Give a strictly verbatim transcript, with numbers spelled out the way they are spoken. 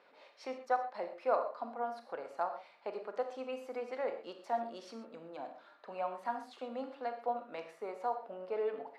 실적 발표 컨퍼런스 콜에서 해리포터 티비 시리즈를 이천이십육 년 동영상 스트리밍 플랫폼 맥스에서 공개를 목표로